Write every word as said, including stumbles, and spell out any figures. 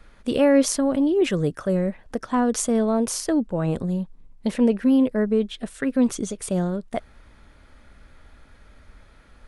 The air is so unusually clear, the clouds sail on so buoyantly, and from the green herbage a fragrance is exhaled that